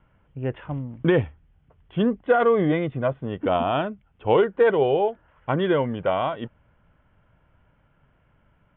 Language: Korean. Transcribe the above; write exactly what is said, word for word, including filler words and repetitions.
이게 참. 네. 진짜로 유행이 지났으니까 절대로 아니래옵니다.